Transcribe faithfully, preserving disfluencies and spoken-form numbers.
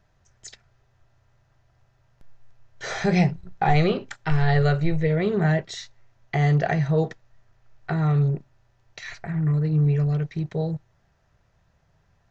Okay, Amy, I love you very much, and I hope, um, God, I don't know, that you meet a lot of people.